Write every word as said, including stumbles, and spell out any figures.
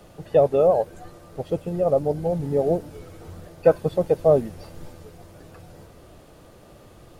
Pierre d'Or pour soutenir l'amendement numéro quatre cent quatre-vingt-huit.